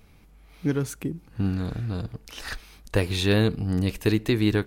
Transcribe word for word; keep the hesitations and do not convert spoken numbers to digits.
Kdo s kým? Ne, ne. Takže některé ty výroky